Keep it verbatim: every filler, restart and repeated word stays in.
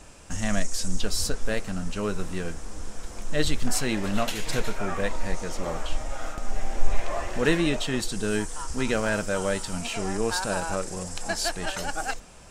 hammocks and just sit back and enjoy the view. As you can see, we're not your typical backpackers lodge. Whatever you choose to do, we go out of our way to ensure your stay at Hopewell is special.